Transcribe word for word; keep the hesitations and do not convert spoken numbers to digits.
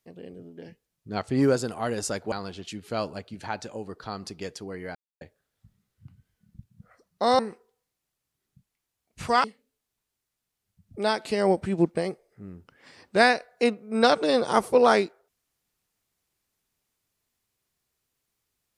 at the end of the day. Now, for you as an artist, like what challenge that you felt like you've had to overcome to get to where you're at today? Um, probably not caring what people think. Hmm. That it nothing. I feel like